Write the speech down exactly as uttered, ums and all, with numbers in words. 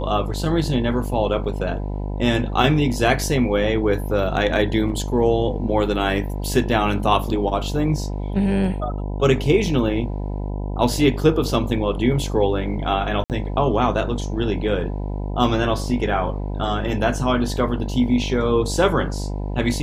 Uh, for some reason, I never followed up with that. And I'm the exact same way with, uh, I, I doom scroll more than I sit down and thoughtfully watch things. Mm-hmm. uh, but occasionally, I'll see a clip of something while doom scrolling, uh, and I'll think, oh wow, that looks really good. Um, and then I'll seek it out. Uh, and that's how I discovered the T V show Severance. Have you seen